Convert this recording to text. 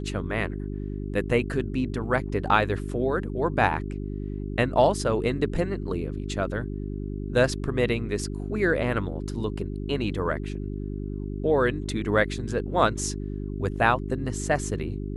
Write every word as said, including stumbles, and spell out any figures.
such a manner that they could be directed either forward or back, and also independently of each other, thus permitting this queer animal to look in any direction, or in two directions at once, without the necessity